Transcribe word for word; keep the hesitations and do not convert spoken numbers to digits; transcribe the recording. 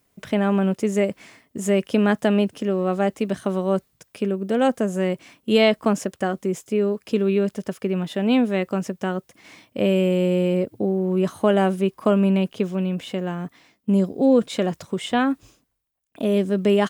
מבחינה אומנותי זה, זה כמעט תמיד, כאילו, עבדתי בחברות כאילו גדולות, אז יהיה קונספט ארטיסט, יהיו, כאילו יהיו את התפקידים השונים, וקונספט ארט אה, הוא יכול להביא כל מיני כיוונים של הנראות, של התחושה, אה, וביחד